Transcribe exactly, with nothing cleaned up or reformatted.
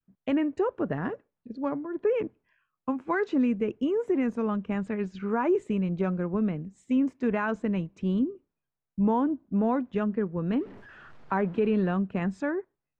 And on top of that, there's one more thing. Unfortunately, the incidence of lung cancer is rising in younger women. Since two thousand eighteen, more, more younger women are getting lung cancer